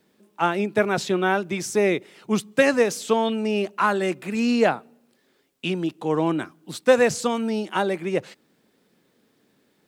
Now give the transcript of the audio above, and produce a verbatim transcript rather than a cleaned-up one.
uh, internacional dice: ustedes son mi alegría y mi corona. Ustedes son mi alegría.